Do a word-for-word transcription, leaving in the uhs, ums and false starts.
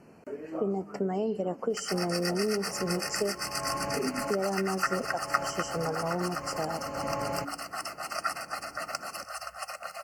binatuma yongera kwishima nyuma y'iminsi mike yari amaze apfushije mama we mu cyaro.